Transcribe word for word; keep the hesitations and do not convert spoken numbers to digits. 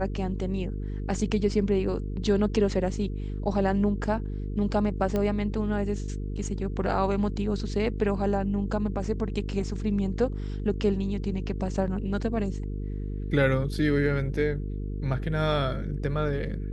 que han tenido. Así que yo siempre digo, yo no quiero ser así. Ojalá nunca, nunca me pase. Obviamente uno a veces, qué sé yo, por A o B motivo sucede, pero ojalá nunca me pase porque qué sufrimiento lo que el niño tiene que pasar, ¿no, no te parece? Claro, sí, obviamente, más que nada el tema de,